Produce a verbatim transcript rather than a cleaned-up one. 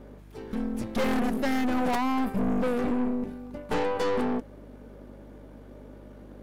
to get anything I want from me.